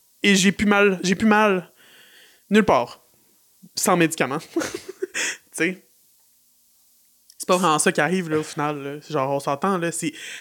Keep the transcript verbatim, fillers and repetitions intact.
Et j'ai plus mal. J'ai plus mal nulle part. Sans médicaments. Tu sais. C'est pas vraiment ça qui arrive, là, au final. Là. Genre, on s'entend, là. C'est